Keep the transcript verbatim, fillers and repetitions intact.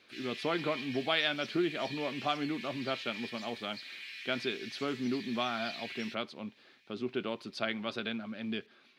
überzeugen konnten. Wobei er natürlich auch nur ein paar Minuten auf dem Platz stand, muss man auch sagen. Ganze zwölf Minuten war er auf dem Platz und versuchte dort zu zeigen, was er denn am Ende